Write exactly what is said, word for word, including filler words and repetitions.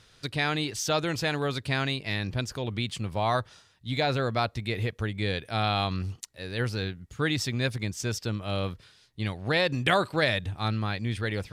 County, southern Santa Rosa County, and Pensacola Beach, Navarre, you guys are about to get hit pretty good. Um, there's a pretty significant system of, you know, red and dark red on my News Radio three.